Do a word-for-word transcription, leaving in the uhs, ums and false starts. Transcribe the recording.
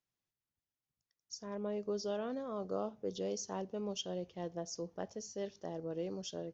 سرمایه‌گذاران آگاه به جای سلب مشارکت و صحبت صرف درباره مشارکت